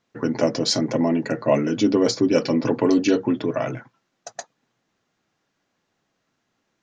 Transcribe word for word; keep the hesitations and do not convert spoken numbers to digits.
Ha frequentato Santa Monica College, dove ha studiato antropologia culturale.